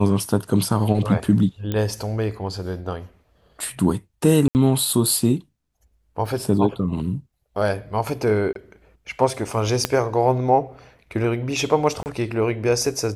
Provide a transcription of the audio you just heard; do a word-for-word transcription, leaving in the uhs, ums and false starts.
dans un stade comme ça rempli de Ouais. public. Laisse tomber, comment ça doit être dingue. Tu dois être tellement saucé, En fait, ça doit en- être un... ouais, mais en fait, euh, je pense que, enfin, j'espère grandement que le rugby, je sais pas, moi je trouve qu'avec le rugby à sept ça, se-